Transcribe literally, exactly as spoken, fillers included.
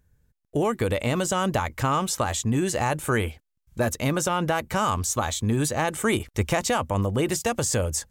Or go to amazon.com slash news ad free. That's amazon.com slash news ad free to catch up on the latest episodes